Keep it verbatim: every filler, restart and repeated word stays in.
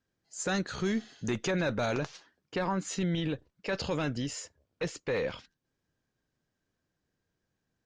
cinq rue des Canabals, quarante-six mille quatre-vingt-dix Espère